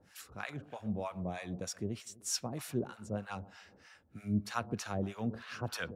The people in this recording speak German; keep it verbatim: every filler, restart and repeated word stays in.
freigesprochen worden, weil das Gericht Zweifel an seiner Tatbeteiligung hatte.